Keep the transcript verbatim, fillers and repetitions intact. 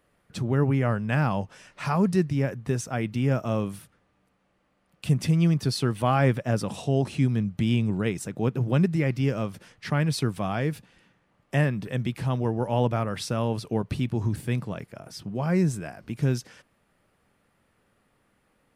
to where we are now, how did the this idea of continuing to survive as a whole human being race, like what when did the idea of trying to survive end and become where we're all about ourselves or people who think like us? Why is that? Because